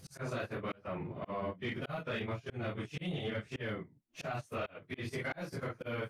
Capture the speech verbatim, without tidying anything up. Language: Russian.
сказать об этом. Big Data и машинное обучение, они вообще часто пересекаются как-то